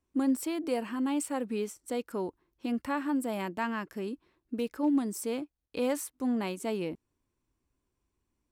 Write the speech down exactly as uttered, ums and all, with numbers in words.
मोनसे देरहानाय सार्भिस जायखौ हेंथा हानजाया दाङाखै बेखौ मोनसे एस बुंनाय जायो।